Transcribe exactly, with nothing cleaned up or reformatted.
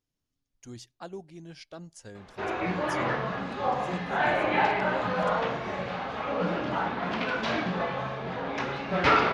Durch allogene Stammzellentransplantation kann dieser Gendefekt dauerhaft verhindert werden.